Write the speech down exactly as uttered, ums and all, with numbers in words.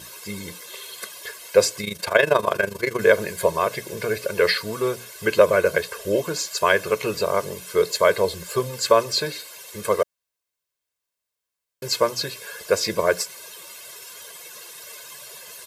die, dass die Teilnahme an einem regulären Informatikunterricht an der Schule mittlerweile recht hoch ist. Zwei Drittel sagen für zweitausendfünfundzwanzig im Vergleich zu zweitausendzweiundzwanzig, dass sie bereits